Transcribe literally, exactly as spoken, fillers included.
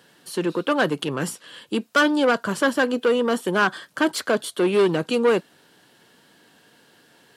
することができます。一般にはカササギと言いますが、カチカチという鳴き声